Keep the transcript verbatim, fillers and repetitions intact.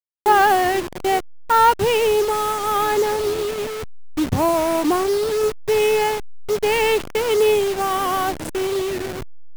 अभिमानं भौमं प्रिय देशनिवासी